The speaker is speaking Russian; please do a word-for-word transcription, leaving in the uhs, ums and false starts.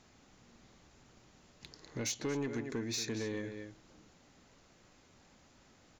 а что нибудь повеселее